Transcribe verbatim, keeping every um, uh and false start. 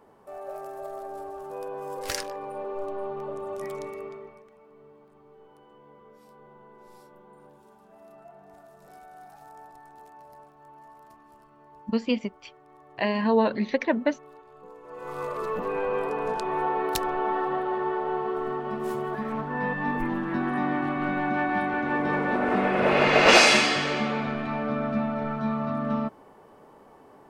بصي يا ستي، آه هو الفكرة بس.